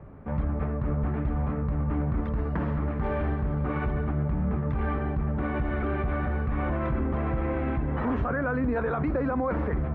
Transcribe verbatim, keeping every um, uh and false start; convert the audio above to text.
Cruzaré la línea de la vida y la muerte.